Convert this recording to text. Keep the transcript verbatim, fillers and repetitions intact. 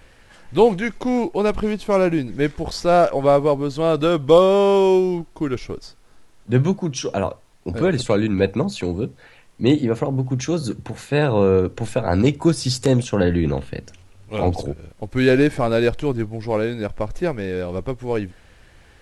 Donc du coup, on a prévu de faire la lune, mais pour ça, on va avoir besoin de beaucoup de choses. De beaucoup de choses. Alors, on peut ouais. aller sur la lune maintenant si on veut, mais il va falloir beaucoup de choses pour faire euh, pour faire un écosystème sur la lune en fait. Ouais, en gros. On peut y aller, faire un aller-retour, dire bonjour à la lune et repartir, mais on va pas pouvoir y.